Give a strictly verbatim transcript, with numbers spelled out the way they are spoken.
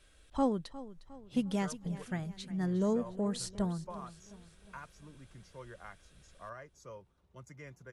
Hold, he gasped in French in a low, hoarse tone. Absolutely control your actions, all right? So, once again, today...